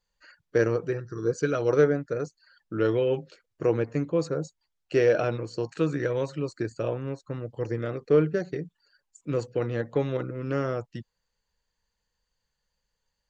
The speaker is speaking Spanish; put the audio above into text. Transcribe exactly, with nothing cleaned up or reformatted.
pero dentro de ese labor de ventas, luego prometen cosas que a nosotros, digamos, los que estábamos como coordinando todo el viaje, nos ponía como en una